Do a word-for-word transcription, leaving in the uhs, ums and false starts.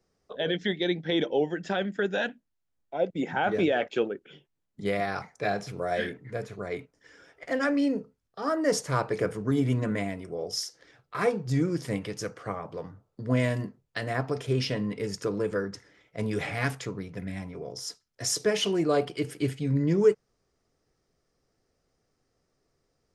And if you're getting paid overtime for that, I'd be Yeah. happy actually. Yeah, that's right. That's right. And I mean, on this topic of reading the manuals, I do think it's a problem when an application is delivered and you have to read the manuals, especially like if if you knew it